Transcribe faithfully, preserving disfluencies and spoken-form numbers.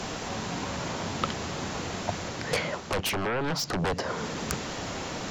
Почему он наступит?